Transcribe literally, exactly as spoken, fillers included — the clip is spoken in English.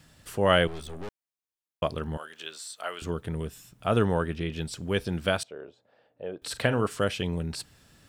before I was with Butler Mortgages, I was working with other mortgage agents with investors. And it's kind of refreshing when